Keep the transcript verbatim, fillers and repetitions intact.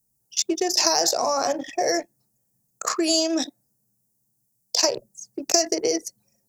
She just has on her cream tights because it is